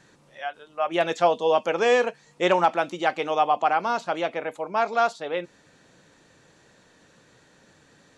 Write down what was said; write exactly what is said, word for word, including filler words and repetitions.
lo habían echado todo a perder, era una plantilla que no daba para más, había que reformarla, se ven...